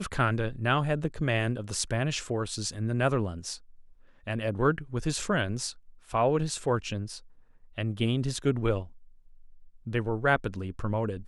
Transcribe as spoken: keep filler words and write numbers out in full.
of Conde now had the command of the Spanish forces in the Netherlands, and Edward, with his friends, followed his fortunes and gained his goodwill. They were rapidly promoted.